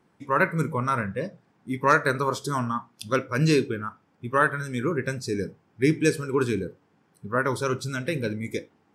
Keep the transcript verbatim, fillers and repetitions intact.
ఈ ప్రోడక్ట్ మీరు కొన్నారంటే ఈ ప్రోడక్ట్ ఎంత వర్స్ట్గా ఉన్నా ఒకవేళ పని చేయకపోయినా ఈ ప్రోడక్ట్ అనేది మీరు రిటర్న్ చేయలేరు, రీప్లేస్మెంట్ కూడా చేయలేరు. ఈ ప్రోడక్ట్ ఒకసారి వచ్చిందంటే ఇంకా అది మీకే.